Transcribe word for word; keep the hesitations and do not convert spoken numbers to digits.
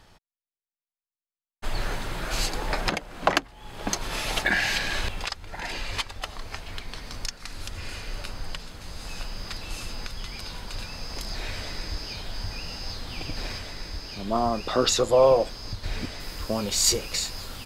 Come on, Percival. twenty-six.